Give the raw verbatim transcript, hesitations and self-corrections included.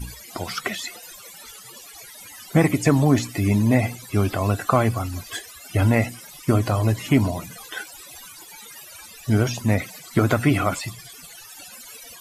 poskesi. Merkitse muistiin ne, joita olet kaivannut, ja ne, joita olet himoinut. Myös ne, joita vihasit.